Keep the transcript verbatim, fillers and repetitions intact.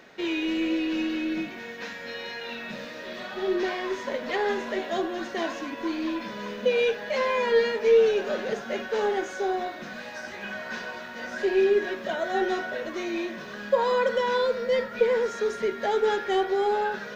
Enseñaste cómo estar sin ti, ¿y qué le digo yo a este corazón? Si de todo lo perdí, ¿por dónde empiezo si todo acabó?